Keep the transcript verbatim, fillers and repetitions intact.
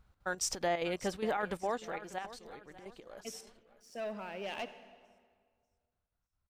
earns today, because we our divorce rate is absolutely ridiculous. It's so high, yeah. I